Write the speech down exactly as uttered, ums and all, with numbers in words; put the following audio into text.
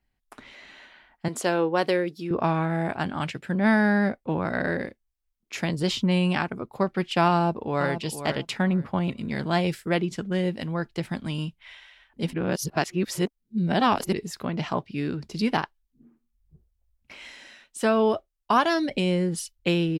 And so whether you are an entrepreneur or transitioning out of a corporate job or just or, at a turning point in your life, ready to live and work differently, if it was it is going to help you to do that. So autumn is a